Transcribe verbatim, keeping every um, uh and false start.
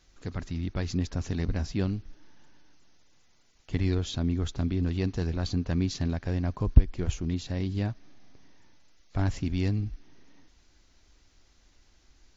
que participáis en esta celebración, queridos amigos también oyentes de la Santa Misa en la cadena COPE, que os unís a ella, paz y bien,